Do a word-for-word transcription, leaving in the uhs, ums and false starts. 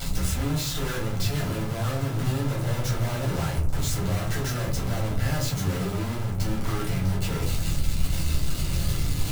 The fluid stared intently down the beam of ultraviolet light, which the doctor directed down the passageway leading deeper in the cave.